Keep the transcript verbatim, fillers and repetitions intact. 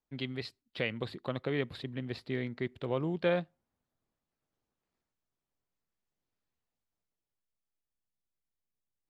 Anche invest- cioè, è impossi- quando ho capito è possibile investire in criptovalute.